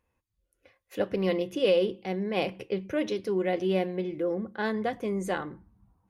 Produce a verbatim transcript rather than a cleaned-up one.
Fl-opinjoni tiegħi hemmhekk il-proċedura li hemm illum għandha tinżamm.